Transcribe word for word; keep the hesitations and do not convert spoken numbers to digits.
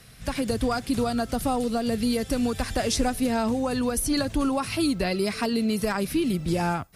المتحدة تؤكد أن التفاوض الذي يتم تحت إشرافها هو الوسيلة الوحيدة لحل النزاع في ليبيا.